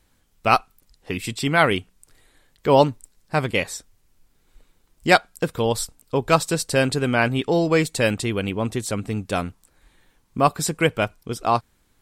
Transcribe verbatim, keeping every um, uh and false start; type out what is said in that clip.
But who should she marry? Go on, have a guess. Yep, of course, Augustus turned to the man he always turned to when he wanted something done. Marcus Agrippa was Ar-